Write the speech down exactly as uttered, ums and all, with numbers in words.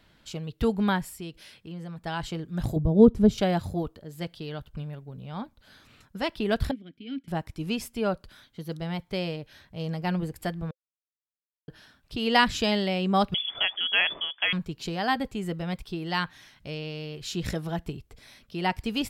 של מיתוג מעסיק, אם זה מטרה של מחוברות ושייכות, אז זה קהילות פנים ארגוניות. וקהילות חברתיות ואקטיביסטיות, שזה באמת, נגענו בזה קצת במקום. קהילה של אימהות כשילדתי זה באמת קהילה אה, שהיא חברתית. קהילה אקטיביסטית